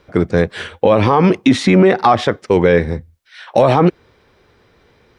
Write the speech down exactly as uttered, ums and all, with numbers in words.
कृत है और हम इसी में आसक्त हो गए हैं और हम